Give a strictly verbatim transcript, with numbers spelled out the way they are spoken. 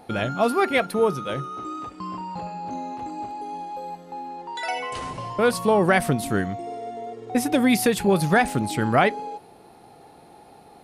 There. I was working up towards it, though. First floor reference room. This is the research ward's reference room, right?